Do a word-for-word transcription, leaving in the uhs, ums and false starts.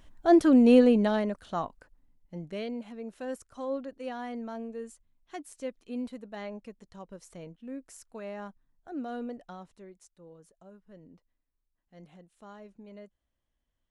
until nearly nine o'clock, and then, having first called at the ironmonger's, had stepped into the bank at the top of Saint Luke's Square a moment after its doors opened, and had five minutes